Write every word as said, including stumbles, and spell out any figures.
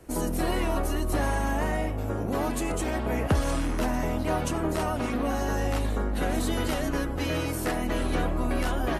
是自由自在，我拒绝被安排，要创造意外，和时间的比赛，你要不要来？